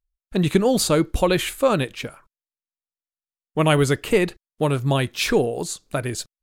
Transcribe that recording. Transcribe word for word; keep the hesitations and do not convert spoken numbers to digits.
And you can also polish furniture. When I was a kid, one of my chores, that is,